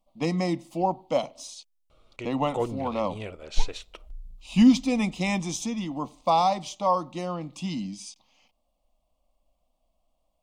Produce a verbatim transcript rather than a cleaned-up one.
They made four bets. They went four and oh. Es esto? Houston and Kansas City were five-star guarantees.